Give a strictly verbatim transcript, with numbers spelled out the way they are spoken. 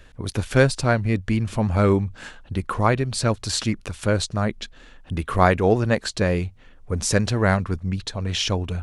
It was the first time he had been from home, and he cried himself to sleep the first night, and he cried all the next day, when sent around with meat on his shoulder.